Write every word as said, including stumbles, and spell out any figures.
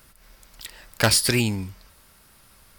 Castrín.